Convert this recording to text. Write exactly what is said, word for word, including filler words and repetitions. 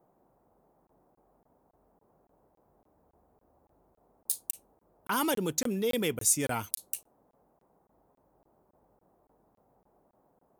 Ahmad mutum ne mai basira.